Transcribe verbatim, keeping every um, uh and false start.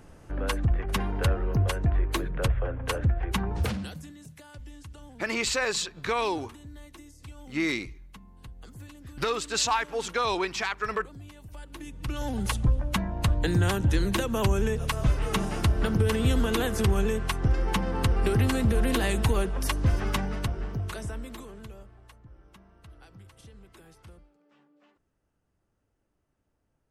And he says, go ye. Those disciples go in chapter number. And now them double wallet. I'm burning in my lights wallet. Dirty me dirty like what? Cause I'm going up. I be shame me can't stop.